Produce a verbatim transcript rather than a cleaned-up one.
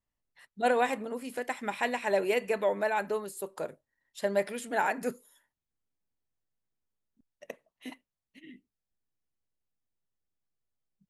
مره واحد منوفي فتح محل حلويات، جاب عمال عندهم السكر عشان ما ياكلوش من عنده.